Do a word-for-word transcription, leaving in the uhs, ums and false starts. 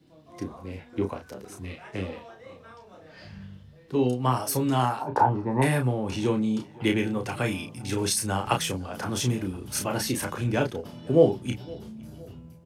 っていうのね、良かったですね。ええ。と、まあ、そんな感じでね、もう非常にレベルの高い上質なアクションが楽しめる素晴らしい作品であると思う一